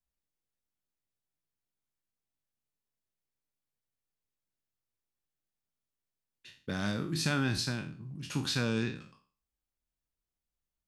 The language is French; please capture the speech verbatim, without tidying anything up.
Bah, ça, ça- je trouve que ça,